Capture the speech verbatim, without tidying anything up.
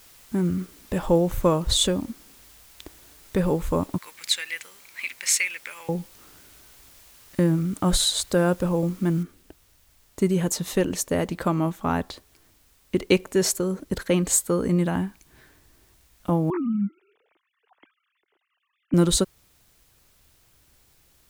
Um, behov for søvn. Behov for at gå på toilettet. Helt basale behov. Um, også større behov, men det de har til fælles, det er, at de kommer fra et, et ægte sted, et rent sted inde i dig. Og um, når du så